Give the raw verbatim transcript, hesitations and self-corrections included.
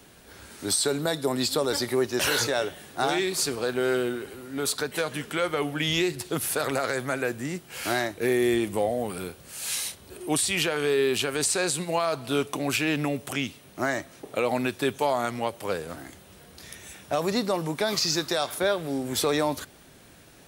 Le seul mec dans l'histoire de la sécurité sociale. Hein? Oui, c'est vrai. Le, le secrétaire du club a oublié de faire l'arrêt maladie. Ouais. Et bon... Euh, aussi, j'avais j'avais seize mois de congé non pris. Ouais. Alors, on n'était pas à un mois près. Hein. Ouais. Alors, vous dites dans le bouquin que si c'était à refaire, vous, vous seriez entré